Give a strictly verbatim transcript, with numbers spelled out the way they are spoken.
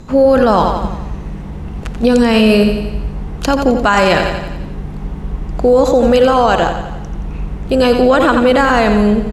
พูดหรอกยังไงถ้ากูไปอ่ะกูก็คงไม่รอดอ่ะยังไงกูว่าทำไม่ได้มึง